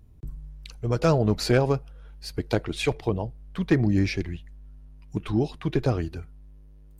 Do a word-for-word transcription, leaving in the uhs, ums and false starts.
Le matin, on observe, spectacle surprenant, tout est mouillé chez lui. Autour, tout est aride.